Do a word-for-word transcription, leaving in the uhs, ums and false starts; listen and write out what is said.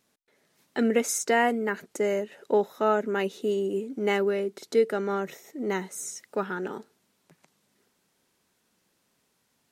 Ymryste natur ochr mae hi newid dy gymorth nes gwahanol.